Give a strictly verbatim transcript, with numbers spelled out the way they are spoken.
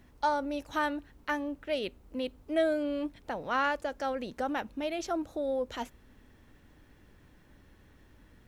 เออมีความอังกฤษนิดนึงแต่ว่าจะเกาหลีก็แบบไม่ได้ชมพูพาส